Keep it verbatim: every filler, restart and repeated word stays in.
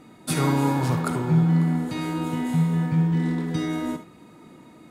Все вокруг